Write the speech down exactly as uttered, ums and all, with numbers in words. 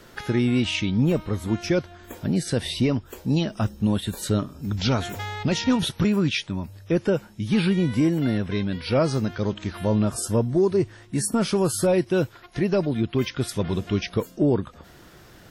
некоторые вещи не прозвучат, они совсем не относятся к джазу. Начнем с привычного. Это еженедельное время джаза на коротких волнах свободы и с нашего сайта дабл ю дабл ю дабл ю точка свобода точка орг.